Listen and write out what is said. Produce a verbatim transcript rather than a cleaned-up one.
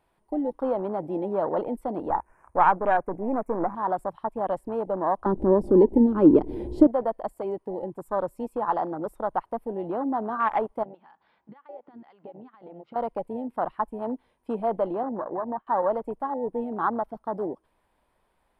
كل قيمنا الدينية والإنسانية. وعبر تدوينة لها على صفحتها الرسمية بمواقع التواصل الاجتماعي، شددت السيدة انتصار السيسي على أن مصر تحتفل اليوم مع أيتامها، داعية الجميع لمشاركتهم فرحتهم في هذا اليوم ومحاولة تعويضهم عما فقدوه.